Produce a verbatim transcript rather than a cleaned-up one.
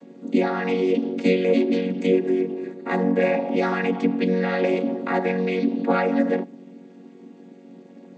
யானையை கீழே வீழ்த்தியது. அந்த யானைக்கு பின்னாலே அதன் மேல் பாய்ந்தது.